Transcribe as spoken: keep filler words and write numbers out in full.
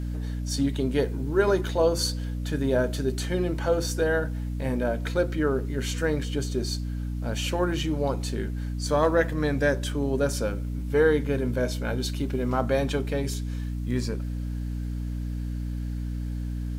So you can get really close to the uh, to the tuning post there and uh, clip your your strings just as uh, short as you want to. So I recommend that tool. That's a very good investment. I just keep it in my banjo case, use it